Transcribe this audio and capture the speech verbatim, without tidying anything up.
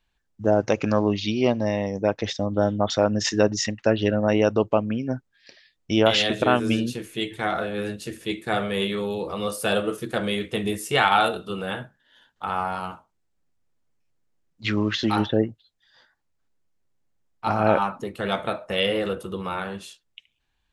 da tecnologia, né, da questão da nossa necessidade de sempre estar gerando aí a dopamina. E eu acho É, que às para vezes a mim, gente fica, às vezes a gente fica meio, o nosso cérebro fica meio tendenciado, né? A, justo, justo a, aí, a, a ter que olhar para a tela e tudo mais.